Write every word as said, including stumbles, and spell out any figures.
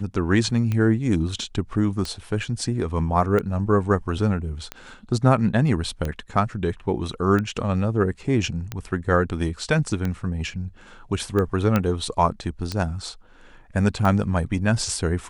that the reasoning here used to prove the sufficiency of a moderate number of representatives does not in any respect contradict what was urged on another occasion with regard to the extensive information which the representatives ought to possess, and the time that might be necessary for